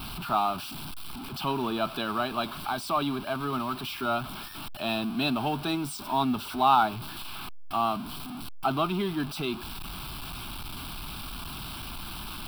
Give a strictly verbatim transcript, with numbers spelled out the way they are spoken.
improv totally up there, right? Like, I saw you with Everyone Orchestra, and man, the whole thing's on the fly. Um, I'd love to hear your take